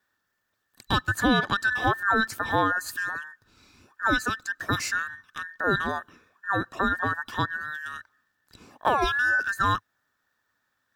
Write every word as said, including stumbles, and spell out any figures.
At the time, I didn't have words for how I was feeling. I was like depression and burnout were part of my vocabulary yet. All I knew is that